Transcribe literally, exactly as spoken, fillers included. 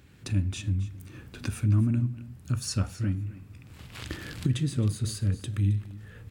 attention to the phenomenon of suffering, which is also said to be